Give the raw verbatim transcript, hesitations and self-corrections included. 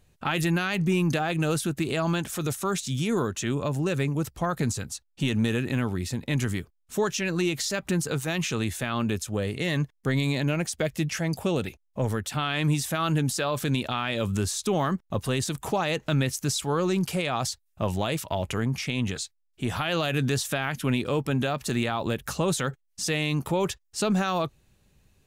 I denied being diagnosed with the ailment for the first year or two of living with Parkinson's, he admitted in a recent interview. Fortunately, acceptance eventually found its way in, bringing an unexpected tranquility. Over time, he's found himself in the eye of the storm, a place of quiet amidst the swirling chaos of life-altering changes. He highlighted this fact when he opened up to the outlet Closer, saying, quote, "Somehow